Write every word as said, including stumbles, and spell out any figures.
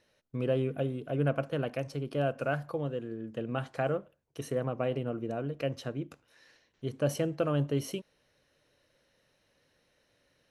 Mira, hay, hay, hay una parte de la cancha que queda atrás como del, del más caro, que se llama Baile Inolvidable, cancha V I P, y está a ciento noventa y cinco.